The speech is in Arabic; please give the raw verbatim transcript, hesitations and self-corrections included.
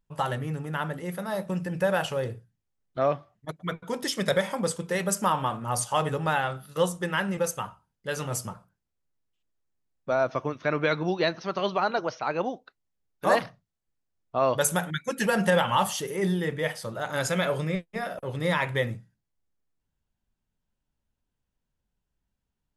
على مين ومين عمل ايه، فانا كنت متابع شويه. اه. ما ما كنتش متابعهم، بس كنت ايه بسمع مع مع اصحابي اللي هم غصب عني، بسمع لازم اسمع. ف- فكنت كانوا بيعجبوك يعني، انت سمعت غصب عنك بس عجبوك في الاخر؟ اه. اه. بس ما, ما كنتش بقى متابع، ما اعرفش ايه اللي بيحصل. لا، انا سامع اغنيه اغنيه عجباني.